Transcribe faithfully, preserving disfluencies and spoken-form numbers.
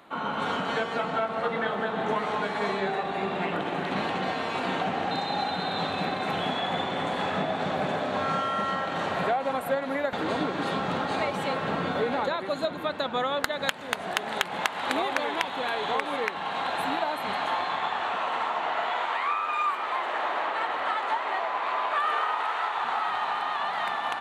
Cyakoze gufata baro by'agatuza niba ntacyo yayigabure sirasi